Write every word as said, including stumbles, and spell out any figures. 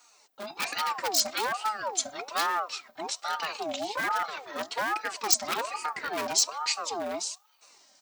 In einer kurzen Einführung zum Ertrag und der darin geförderten Erwartung auf das dreifache Kommen des Menschensohnes